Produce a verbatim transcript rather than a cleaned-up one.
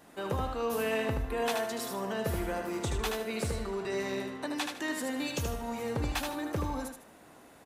Walk away, girl, I just wanna be right with you every single day. And if there's any trouble, yeah, we coming through us.